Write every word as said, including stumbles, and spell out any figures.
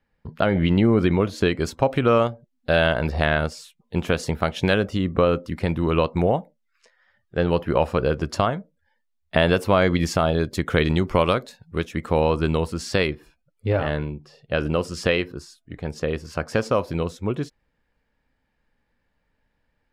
I mean, we knew the multisig is popular uh, and has interesting functionality, but you can do a lot more than what we offered at the time. And that's why we decided to create a new product, which we call the Gnosis Safe. Yeah. And yeah, the Gnosis Safe is, you can say, is a successor of the Gnosis Multisig.